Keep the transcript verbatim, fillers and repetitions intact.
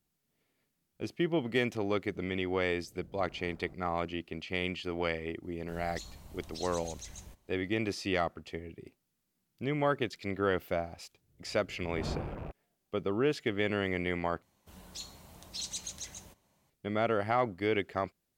As people begin to look at the many ways that blockchain technology can change the way we interact with the world, they begin to see opportunity. New markets can grow fast, exceptionally so, but the risk of entering a new market, no matter how good a company